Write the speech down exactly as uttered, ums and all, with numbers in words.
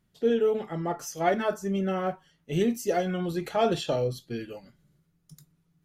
Ausbildung am Max-Reinhardt-Seminar erhielt sie eine musikalische Ausbildung.